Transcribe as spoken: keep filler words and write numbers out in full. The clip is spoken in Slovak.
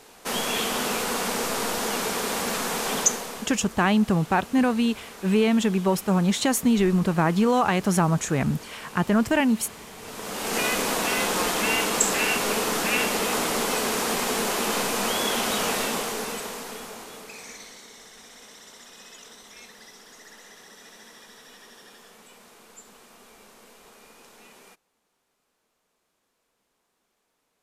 Čo, čo tajím tomu partnerovi, viem, že by bol z toho nešťastný, že by mu to vadilo a ja to zamlčujem. A ten otvorený vzťah